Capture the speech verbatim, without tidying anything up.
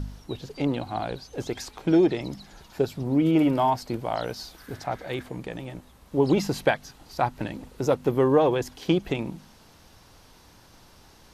which is in your hives, is excluding this really nasty virus, the type A, from getting in. What we suspect is happening is that the Varroa is keeping